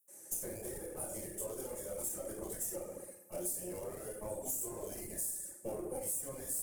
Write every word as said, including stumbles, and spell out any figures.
al director de la Unidad Nacional de Protección, al señor Augusto Rodríguez, por omisiones